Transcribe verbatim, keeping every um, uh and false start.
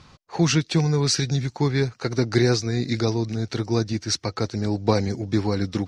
Хуже темного средневековья, когда грязные и голодные троглодиты с покатыми лбами убивали друг